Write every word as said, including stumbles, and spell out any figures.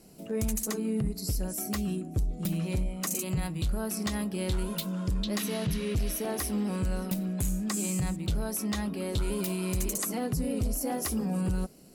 Praying for you to succeed, yeah. Ain't not because you not get it. Let's say you deserve some more love. Ain't not because you not get it. Let's say you deserve some more love.